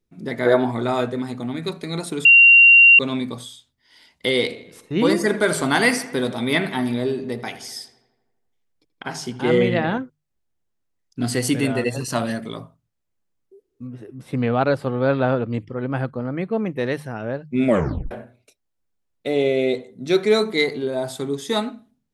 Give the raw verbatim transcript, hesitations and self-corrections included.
Ya que habíamos hablado de temas económicos, tengo la solución económicos. Eh, pueden ¿Sí? ser personales, pero también a nivel de país. Así Ah, que mira, no sé si te pero a interesa ver, saberlo. si me va a resolver la- mis problemas económicos, me interesa, a ver. Bueno. Eh, yo creo que la solución